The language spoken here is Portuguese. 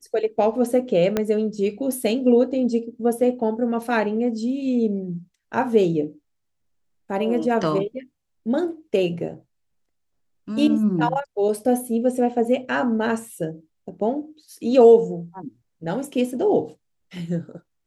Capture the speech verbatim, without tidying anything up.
escolher qual que você quer, mas eu indico sem glúten, indico que você compre uma farinha de aveia. Farinha de Certo. aveia, manteiga. E sal Hum. a gosto, assim você vai fazer a massa, tá bom? E ovo. Não esqueça do ovo.